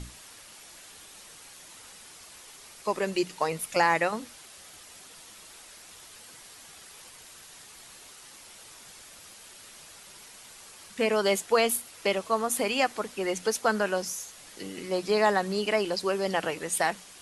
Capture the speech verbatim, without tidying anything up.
Cobro en bitcoins, claro. Pero después, pero ¿cómo sería? Porque después cuando los le llega la migra y los vuelven a regresar.